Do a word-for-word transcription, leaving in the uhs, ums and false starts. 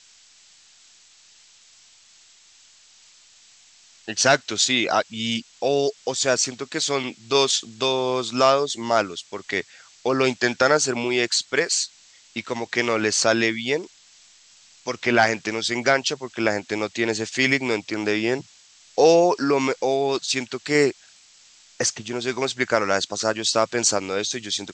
Exacto, sí. ah, Y, o, o sea, siento que son dos, dos lados malos, porque o lo intentan hacer muy express y como que no les sale bien, porque la gente no se engancha, porque la gente no tiene ese feeling, no entiende bien, o, lo, me- o siento que, es que yo no sé cómo explicarlo, la vez pasada yo estaba pensando esto y yo siento